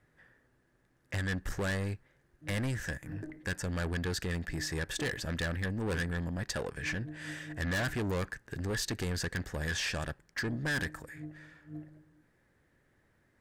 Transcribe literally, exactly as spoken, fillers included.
and then play anything that's on my Windows gaming P C upstairs. I'm down here in the living room on my television, and now if you look, the list of games I can play has shot up dramatically.